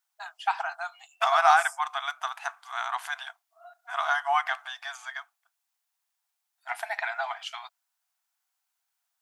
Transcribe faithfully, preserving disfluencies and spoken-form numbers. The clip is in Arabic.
لا مش هحرق دمي طب انا عارف بس. برضه اللي انت بتحب رافينيا، ايه رايك؟ هو كان بيجز كده. رافينيا كان اداء وحش قوي.